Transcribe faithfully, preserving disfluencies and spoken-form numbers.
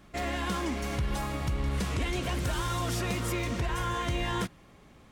Я никогда уже тебя